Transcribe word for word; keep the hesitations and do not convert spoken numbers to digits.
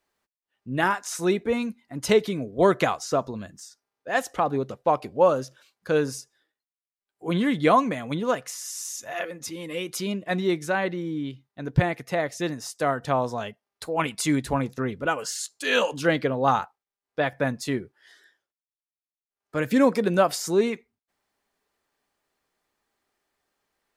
not sleeping, and taking workout supplements. That's probably what the fuck it was. Because when you're young, man, when you're like seventeen, eighteen, and the anxiety and the panic attacks didn't start till I was like twenty-two, twenty-three, but I was still drinking a lot back then too. But if you don't get enough sleep,